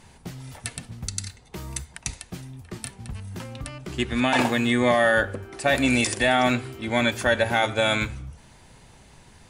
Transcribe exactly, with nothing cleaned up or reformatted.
Keep in mind when you are tightening these down, you want to try to have them